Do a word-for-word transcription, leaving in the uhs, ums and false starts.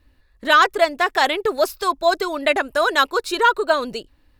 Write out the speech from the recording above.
రాత్రంతా కరెంటు వస్తూ పోతూ ఉండటంతో నాకు చిరాకుగా ఉంది.